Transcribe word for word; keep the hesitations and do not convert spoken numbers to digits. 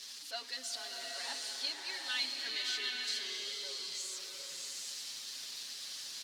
Focused on your breath, give your mind permission to